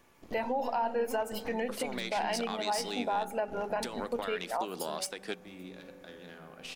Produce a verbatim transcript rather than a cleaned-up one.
Der Hochadel sah sich genötigt, bei einigen reichen Basler Bürgern Hypotheken aufzunehmen.